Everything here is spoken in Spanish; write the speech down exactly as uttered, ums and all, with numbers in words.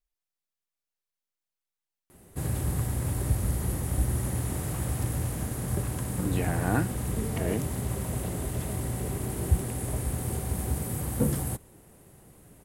Ya, ok.